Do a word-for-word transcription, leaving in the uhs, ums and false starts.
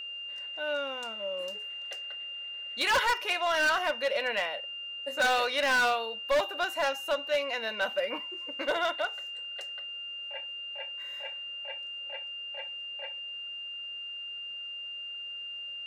Oh. You don't have cable and I don't have good internet. So, you know, both of us have something and then nothing.